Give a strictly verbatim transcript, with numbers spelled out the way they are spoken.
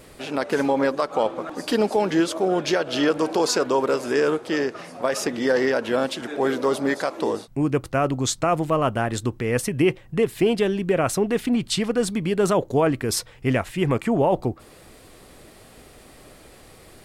naquele momento da Copa, que não condiz com o dia a dia do torcedor brasileiro que vai seguir aí adiante depois de dois mil e quatorze. O deputado Gustavo Valadares, do P S D, defende a liberação definitiva das bebidas alcoólicas. Ele afirma que o álcool